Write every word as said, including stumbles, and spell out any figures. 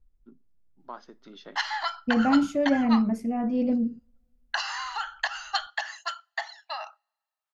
bahsettiğin şey. Ya ben şöyle hani mesela diyelim